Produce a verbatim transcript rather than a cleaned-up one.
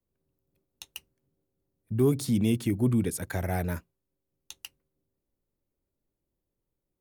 Doki ne ke gudu da tsakar rana.